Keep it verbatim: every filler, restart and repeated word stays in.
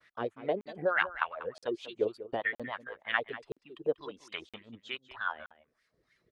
I've mended her up, however, so she goes better than ever, and I can take you to the police station in jig time.